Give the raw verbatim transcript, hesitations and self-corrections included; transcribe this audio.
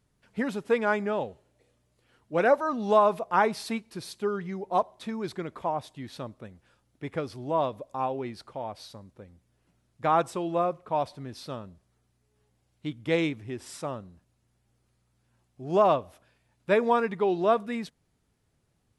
Here's the thing I know. Whatever love I seek to stir you up to is going to cost you something, because love always costs something. God so loved, cost Him His Son. He gave His Son. Love. They wanted to go love these.